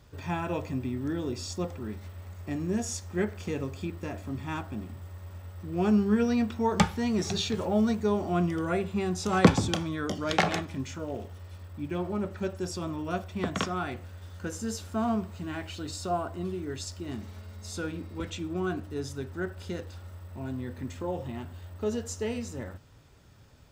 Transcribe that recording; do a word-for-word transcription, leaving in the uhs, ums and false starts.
paddle can be really slippery, and this grip kit will keep that from happening. One really important thing is this should only go on your right hand side, assuming you're right hand control. You don't want to put this on the left hand side because this foam can actually saw into your skin. So you, what you want is the grip kit on your control hand because it stays there.